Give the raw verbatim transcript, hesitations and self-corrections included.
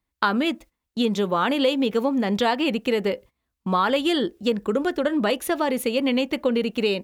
அமித், இன்று வானிலை மிகவும் நன்றாக இருக்கிறது. மாலையில் என் குடும்பத்துடன் பைக் சவாரி செய்ய நினைத்துக் கொண்டிருக்கிறேன்.